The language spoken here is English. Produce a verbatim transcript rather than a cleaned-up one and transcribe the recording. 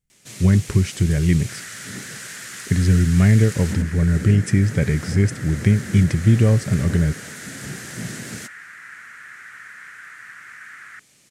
when pushed to their limits. It is a reminder of the vulnerabilities that exist within individuals and organizations.